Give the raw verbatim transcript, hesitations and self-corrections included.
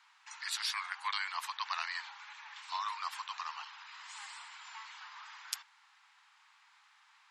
Eso es un recuerdo y una foto para bien. Ahora una foto para mal.